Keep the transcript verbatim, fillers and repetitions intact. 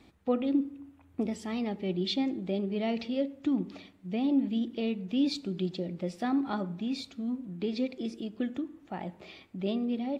put in the sign of addition, then we write here two. When we add these two digits, the sum of these two digits is equal to five. Then we write